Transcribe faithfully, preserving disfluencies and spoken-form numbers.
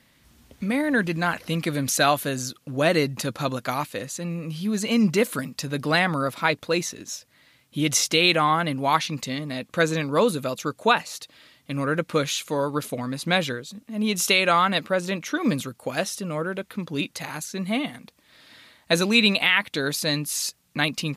Mariner did not think of himself as wedded to public office, and he was indifferent to the glamour of high places. He had stayed on in Washington at President Roosevelt's request in order to push for reformist measures, and he had stayed on at President Truman's request in order to complete tasks in hand. As a leading actor since nineteen